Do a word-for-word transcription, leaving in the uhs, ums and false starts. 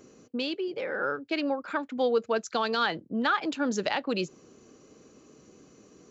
maybe they're getting more comfortable with what's going on, not in terms of equities,